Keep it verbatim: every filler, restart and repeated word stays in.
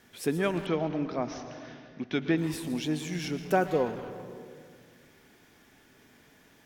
Seigneur, nous te rendons grâce, nous te bénissons. Jésus, je t'adore.